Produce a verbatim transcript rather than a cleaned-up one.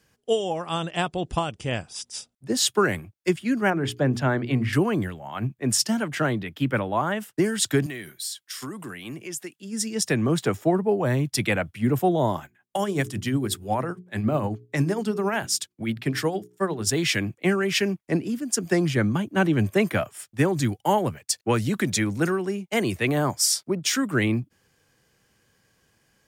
or on Apple Podcasts. This spring, if you'd rather spend time enjoying your lawn instead of trying to keep it alive, there's good news. TruGreen is the easiest and most affordable way to get a beautiful lawn. All you have to do is water and mow, and they'll do the rest. Weed control, fertilization, aeration, and even some things you might not even think of. They'll do all of it, while you can do literally anything else. With TruGreen,